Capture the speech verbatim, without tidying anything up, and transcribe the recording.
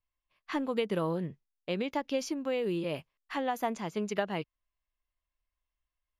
한국에 들어온 에밀타케 신부에 의해 한라산 자생지가 발